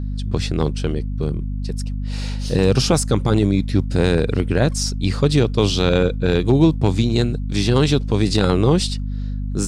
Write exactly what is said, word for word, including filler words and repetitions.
bo się nauczyłem, jak byłem dzieckiem. Ruszyła z kampanią YouTube Regrets i chodzi o to, że Google powinien wziąć odpowiedzialność